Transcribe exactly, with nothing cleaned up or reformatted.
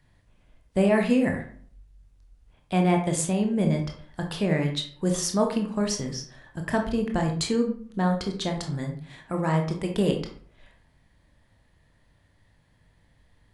They are here. And at the same minute, a carriage with smoking horses, accompanied by two mounted gentlemen, arrived at the gate.